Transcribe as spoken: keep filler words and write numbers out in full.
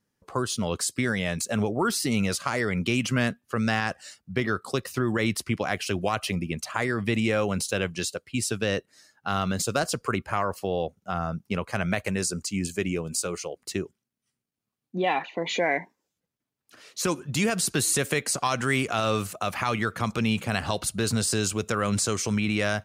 personal experience. And what we're seeing is higher engagement from that, bigger click-through rates, people actually watching the entire video instead of just a piece of it. Um, and so that's a pretty powerful, um, you know, kind of mechanism to use video and social too. Yeah, for sure. So do you have specifics, Audrey, of of how your company kind of helps businesses with their own social media?